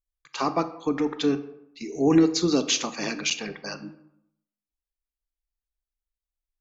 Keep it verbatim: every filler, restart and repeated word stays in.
Tabakprodukte, die ohne Zusatzstoffe hergestellt werden.